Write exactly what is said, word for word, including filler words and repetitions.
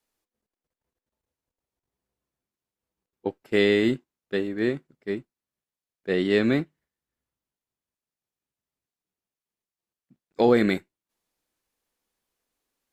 Ok, P I B, ok, P I M, O M.